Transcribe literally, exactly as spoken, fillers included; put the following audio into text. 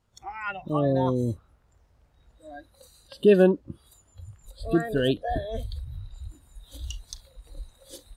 Ah, not high oh. enough. Right. It's given. It's good three.